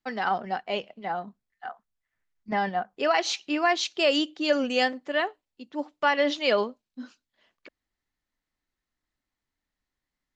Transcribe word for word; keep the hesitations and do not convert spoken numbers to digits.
Não, não, é, não, não, não, não. Eu acho, eu acho que é aí que ele entra e tu reparas nele.